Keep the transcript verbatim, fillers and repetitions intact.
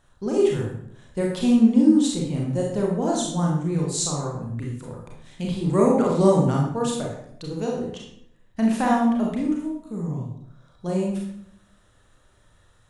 Later, there came news to him that there was one real sorrow in Beethorpe, and he rode alone on horseback to the village and found a beautiful girl laying